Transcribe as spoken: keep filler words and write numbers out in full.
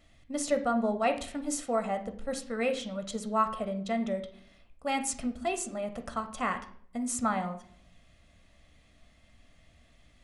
Mister Bumble wiped from his forehead the perspiration which his walk had engendered, glanced complacently at the cocked hat, and smiled.